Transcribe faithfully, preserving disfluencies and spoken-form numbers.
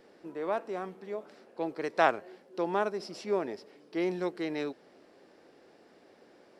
Un debate amplio, concretar, tomar decisiones, que es lo que en educación